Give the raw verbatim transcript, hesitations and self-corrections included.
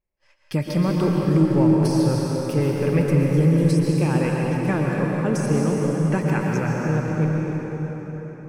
che ha chiamato Blue Box, che permette di diagnosticare il cancro al seno da casa, nella propria